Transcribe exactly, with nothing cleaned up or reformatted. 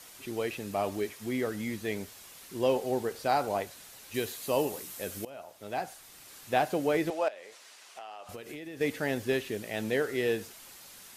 situation by which we are using low orbit satellites just solely as well. Now that's that's a ways away, uh, but it is a transition, and there is